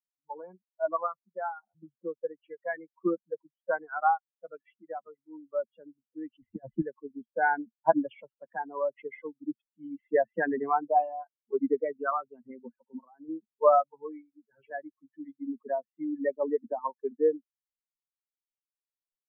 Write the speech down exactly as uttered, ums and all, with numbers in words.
بڵێن لە ڕاستیدا دکتۆرێکیەکانی کورد لە کوردستانی عێراق کە بەگشتیدا بەشبوون بە چەند دکتۆرێکی سیاسی لە کوردستان هەر لە شەستەکانەوە کێشە و گرفتی سیاسیان لە نێواندایە و دیدەگای جیاوازیان هەیە بۆ حکومڕانی و بەهۆی هەژاری کولتوری دیموکراسی و لەگەڵ یەکدا هەڵکردن